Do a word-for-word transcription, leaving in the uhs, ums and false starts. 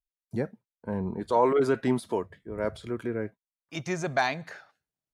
Yep. And it's always a team sport. You're absolutely right. It is a bank.